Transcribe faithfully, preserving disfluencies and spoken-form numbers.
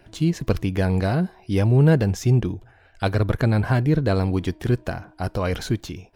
suci seperti Gangga, Yamuna, dan Sindhu agar berkenan hadir dalam wujud tirta atau air suci.